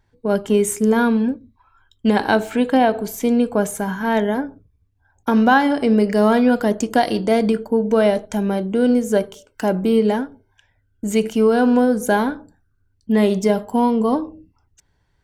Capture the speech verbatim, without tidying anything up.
wa Kiislamu na Afrika ya Kusini kwa Sahara, ambayo imegawanywa katika idadi kubwa ya tamaduni za kikabila zikiwemo za Niger-Congo,